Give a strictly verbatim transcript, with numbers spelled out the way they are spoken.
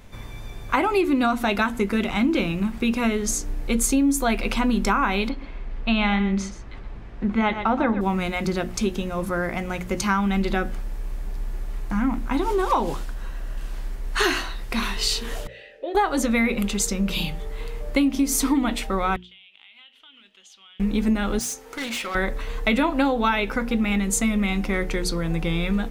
I don't even know if I got the good ending, because it seems like Akemi died, and that other woman ended up taking over, and like the town ended up, I don't, I don't know. Gosh. Well, that was a very interesting game. Thank you so much for watching. I had fun with this one, even though it was pretty short. I don't know why Crooked Man and Sandman characters were in the game.